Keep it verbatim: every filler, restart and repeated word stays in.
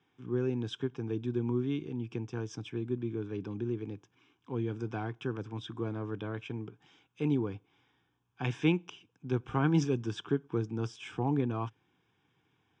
really in the script and they do the movie and you can tell it's not really good because they don't believe in it. Or you have the director that wants to go another direction. But anyway, I think the problem is that the script was not strong enough.